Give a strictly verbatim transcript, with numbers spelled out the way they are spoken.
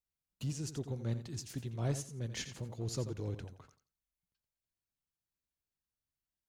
Dieses Dokument ist für die meisten Menschen von großer Bedeutung.